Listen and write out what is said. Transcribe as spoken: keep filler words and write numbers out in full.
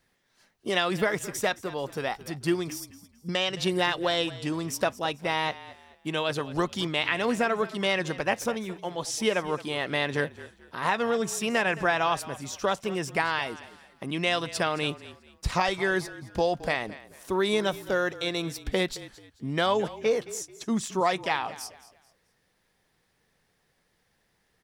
You know, he's very susceptible to that, to doing, managing that way, doing stuff like that. You know, as a rookie man, I know he's not a rookie manager, but that's something you almost see out of a rookie manager. I haven't really seen that out of Brad Ausmus. He's trusting his guys. And you nailed it, Tony. Tigers bullpen, three and a third innings pitched, no hits, two strikeouts.